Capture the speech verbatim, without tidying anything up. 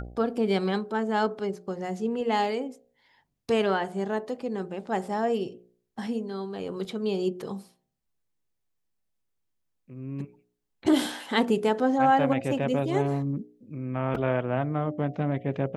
porque ya me han pasado pues cosas similares, pero hace rato que no me pasaba y, ay no, me dio mucho miedito. Mm, ¿A ti te ha pasado algo Cuéntame qué así, te ha Cristian? pasado. No, la verdad no, cuéntame qué te ha